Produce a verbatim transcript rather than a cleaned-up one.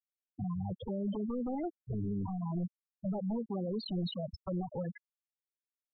uh, caregiver there. Mm-hmm. Um, but those relationships, the network